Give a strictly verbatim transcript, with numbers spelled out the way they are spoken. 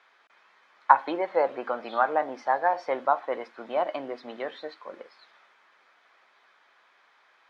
A fi de fer-li continuar la nissaga se'l va fer estudiar en les millors escoles.